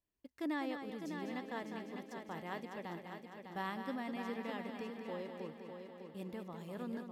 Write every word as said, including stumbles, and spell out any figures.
മിടുക്കനായ ഒരു ജീവനക്കാരനെക്കുറിച്ച് പരാതിപ്പെടാൻ ബാങ്ക് മാനേജരുടെ അടുത്തേക്ക് പോയപ്പോൾ എന്റെ വയറൊന്ന്